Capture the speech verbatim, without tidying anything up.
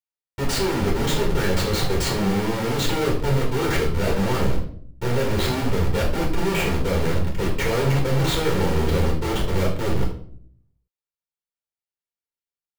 It seemed that Mister Francis had seen me in the Ministry of Public Worship that morning, and had received a definite permission from him to take charge of the ceremonies on the first of October.